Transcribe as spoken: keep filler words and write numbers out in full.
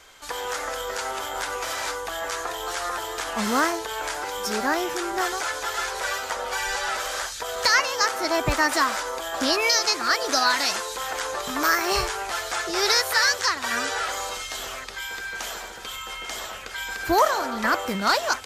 お前地雷踏んだな。誰がつれペタじゃ。みんなで何が悪い。お前許さんからな。フォローになってないわ。